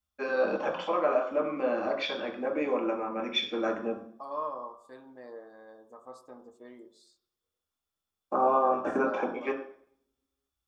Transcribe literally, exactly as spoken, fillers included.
أه تحب تتفرج على افلام اكشن اجنبي ولا ما مالكش في الاجنبي؟ اه فيلم ذا فاست اند فيريوس. اه انت كده بتحب الافلام. كده.